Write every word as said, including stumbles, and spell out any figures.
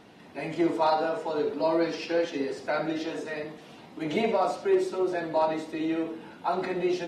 Thank you, Father, for the glorious church He establishes in. We give our spirits, souls and bodies to you unconditionally.